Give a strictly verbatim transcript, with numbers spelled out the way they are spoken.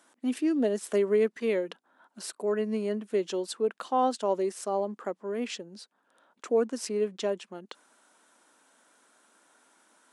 In a few minutes they reappeared, escorting the individuals who had caused all these solemn preparations toward the seat of judgment.